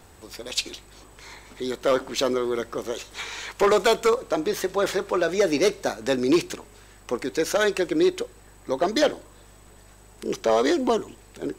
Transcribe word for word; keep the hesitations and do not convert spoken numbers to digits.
Chile, que yo estaba escuchando algunas cosas ahí. Por lo tanto, también se puede hacer por la vía directa del ministro, porque ustedes saben que el ministro lo cambiaron. No estaba bien, bueno,